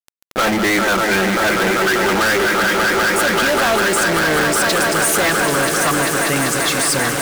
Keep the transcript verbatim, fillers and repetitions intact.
ninety days have been, have been breaking ranks. So give our listeners just a sample of some of the things that you serve.